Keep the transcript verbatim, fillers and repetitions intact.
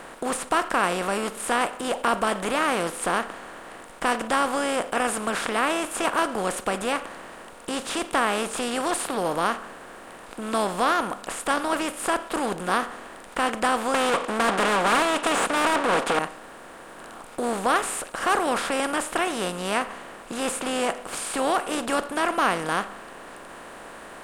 успокаиваются и ободряются, когда вы размышляете о Господе и читаете Его Слово, но вам становится трудно, когда вы надрываетесь на работе. У вас хорошее настроение, если все идет нормально.